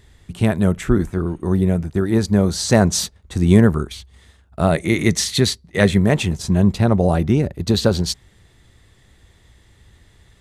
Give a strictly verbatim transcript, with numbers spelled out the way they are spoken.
We can't know truth, or, or you know, that there is no sense to the universe. Uh, it, it's just, as you mentioned, it's an untenable idea. It just doesn't